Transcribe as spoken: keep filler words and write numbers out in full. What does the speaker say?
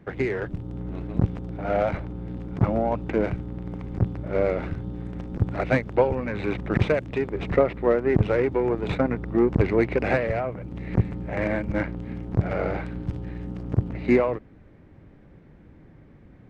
here. Mm-hmm. uh, I want to, uh, I think Bolin is as perceptive, as trustworthy, as able with the Senate group as we could have, and, and uh, he ought to